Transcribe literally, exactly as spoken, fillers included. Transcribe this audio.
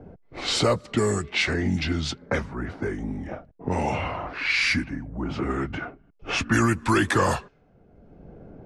Scepter changes everything. Oh, shitty wizard. Spirit Breaker.